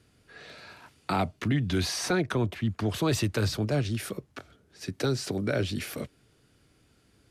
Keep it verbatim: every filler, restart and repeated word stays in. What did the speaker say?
à plus de cinquante-huit pour cent, et c'est un sondage I F O P. C'est un sondage I F O P.